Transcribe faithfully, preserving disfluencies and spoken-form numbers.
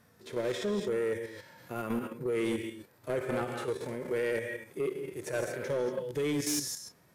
situation where um, we open up to a point where it, it's out of control. These